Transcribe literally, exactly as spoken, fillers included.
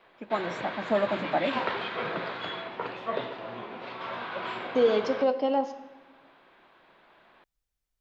que cuando está solo con su pareja. De hecho, creo que las